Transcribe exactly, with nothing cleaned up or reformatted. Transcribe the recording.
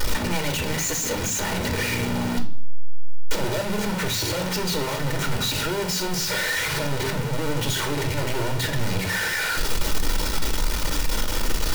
management assistance side. A lot of different perspectives, a lot of different experiences, and really just great to have you on today.